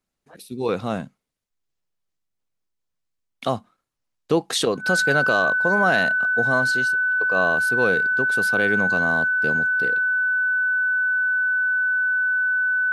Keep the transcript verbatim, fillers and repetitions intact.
すごい、はい。あ、読書、確かになんか、この前お話しした時とか、すごい読書されるのかなって思って。